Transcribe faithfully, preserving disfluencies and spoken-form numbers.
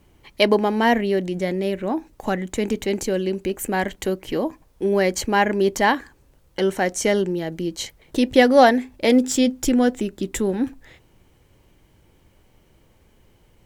E boma mar Rio de Janeiro kod twenty twenty Olympics mar Tokyo, ng'wech mar mita eluf achiel mia abich. Kipyegon en chi Timothy Kitum